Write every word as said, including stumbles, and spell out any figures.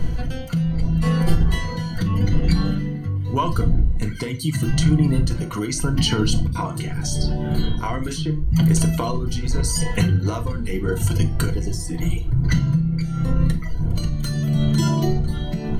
Welcome, and thank you for tuning into the Graceland Church podcast. Our mission is to follow Jesus and love our neighbor for the good of the city.